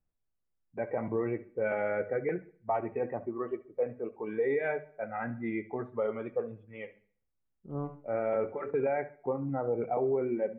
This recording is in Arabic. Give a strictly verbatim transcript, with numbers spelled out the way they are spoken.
ده كان بروجكت كاجل. بعد كده كان في بروجكت تاني في الكليه، كان عندي كورس بايوميديكال انجينيرنج. اه. الكورس ده كنا بالاول